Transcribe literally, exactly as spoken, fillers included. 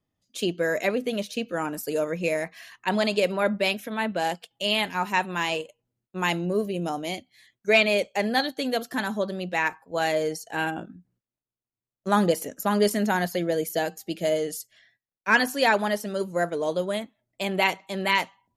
cheaper. Everything is cheaper, honestly, over here. I'm going to get more bang for my buck, and I'll have my my movie moment. Granted, another thing that was kind of holding me back was um, long distance. Long distance honestly really sucks because honestly, I wanted to move wherever Lola went, and that and that